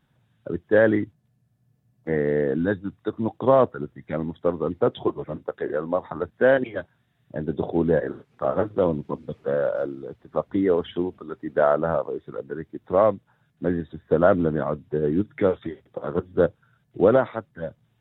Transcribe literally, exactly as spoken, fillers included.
وبالتالي لجنة التكنوقراط التي كان المفترض أن تدخل وتنتقل إلى المرحلة الثانية عند دخولها إلى قطاع غزة ونطبق الاتفاقية والشروط التي دعا لها الرئيس الأمريكي ترامب. مجلس السلام لم يعد يذكر في قطاع غزة ولا حتى